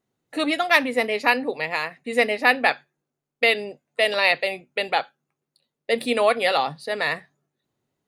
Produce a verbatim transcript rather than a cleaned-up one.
คือพี่ต้องการ presentation ถูกไหมคะ presentation แบบเป็น เป็นอะไรอะ เป็น เป็นแบบ เป็น keynote อย่างเงี้ยเหรอ ใช่ไหม?